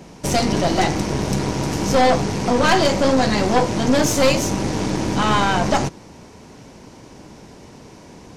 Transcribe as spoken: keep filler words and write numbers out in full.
sent to the lab. So a while later when I woke, the nurse says, uh,